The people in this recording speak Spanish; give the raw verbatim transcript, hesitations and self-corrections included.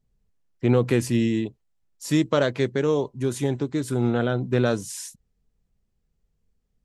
Sino que sí, sí, ¿para qué? Pero yo siento que es una la- de las